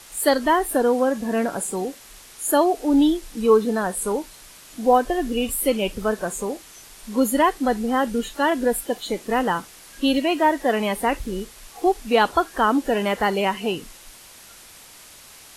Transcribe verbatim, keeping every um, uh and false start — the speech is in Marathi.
सरदार सरोवर धरण असो, सौ उनी योजना असो, वॉटर ग्रिड्सचे नेटवर्क असो, गुजरातमधल्या दुष्काळग्रस्त क्षेत्राला हिरवेगार करण्यासाठी खूप व्यापक काम करण्यात आले आहे.